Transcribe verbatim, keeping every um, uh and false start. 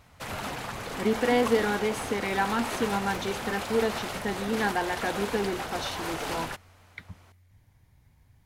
ripresero ad essere la massima magistratura cittadina dalla caduta del fascismo.